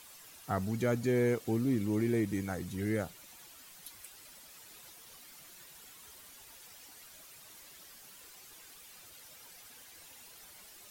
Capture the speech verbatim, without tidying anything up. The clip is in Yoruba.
Àbújá jẹ́ olú ìlú orílẹ̀-èdè Nàìjíríà.